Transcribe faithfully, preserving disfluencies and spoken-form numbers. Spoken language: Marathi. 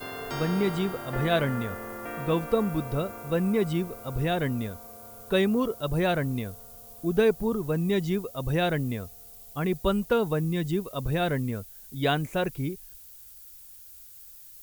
वन्यजीव अभयारण्य, गौतम बुद्ध वन्यजीव अभयारण्य, कैमूर अभयारण्य, उदयपूर वन्यजीव अभयारण्य आणि पंत वन्यजीव अभयारण्य यांसारखी